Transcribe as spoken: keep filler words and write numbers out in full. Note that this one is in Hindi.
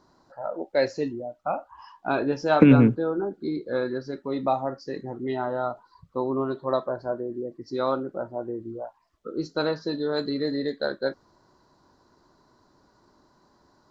था वो कैसे लिया था। अ, जैसे आप हम्म हम्म, जानते हो ना कि अ, जैसे कोई बाहर से घर में आया तो उन्होंने थोड़ा पैसा दे दिया, किसी और ने पैसा दे दिया, तो इस तरह से जो है धीरे धीरे कर कर